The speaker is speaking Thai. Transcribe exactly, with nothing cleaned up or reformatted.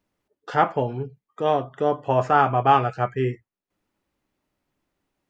ครับผมก็ก็พอทราบมาบ้างแล้วครับพี่